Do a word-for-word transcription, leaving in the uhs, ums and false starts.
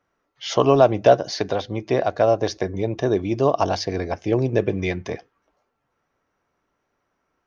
Sólo la mitad se transmite a cada descendiente debido a la segregación independiente.